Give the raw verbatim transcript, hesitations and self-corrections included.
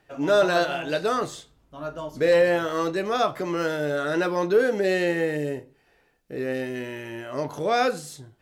Non, la, la danse. Dans la danse. Ben, on démarre comme un, un avant-deux, mais et on croise.